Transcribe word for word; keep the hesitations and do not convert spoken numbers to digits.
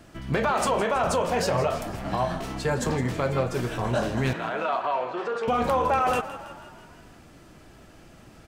没办法做，没办法做，太小了。好，现在终于搬到这个房子里面来了哈。我说这厨房够大了。